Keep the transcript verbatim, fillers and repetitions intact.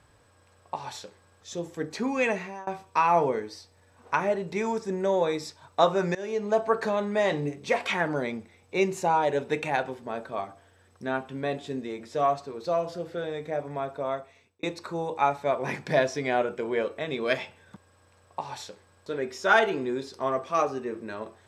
Awesome. So for two and a half hours, I had to deal with the noise of a million leprechaun men jackhammering inside of the cab of my car. Not to mention the exhaust that was also filling the cab of my car. It's cool, I felt like passing out at the wheel anyway. Awesome. Some exciting news on a positive note.